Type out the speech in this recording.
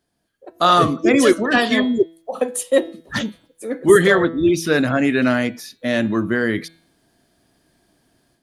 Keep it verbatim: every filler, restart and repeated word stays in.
Um, anyway, we're here. We're here with Lisa and Honey tonight, and we're very excited.